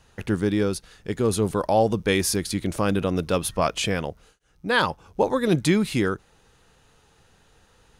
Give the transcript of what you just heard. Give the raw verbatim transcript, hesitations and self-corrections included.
videos. It goes over all the basics. You can find it on the Dubspot channel. Now, what we're going to do here